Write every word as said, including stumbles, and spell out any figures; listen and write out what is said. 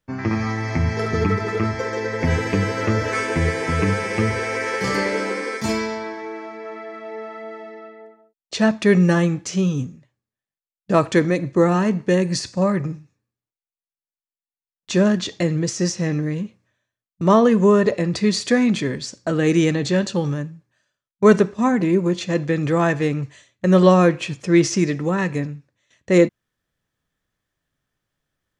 Chapter nineteen. Doctor McBride Begs Pardon. Judge and Missus Henry, Molly Wood and two strangers, a lady and a gentleman, were the party which had been driving in the large three-seated wagon. They had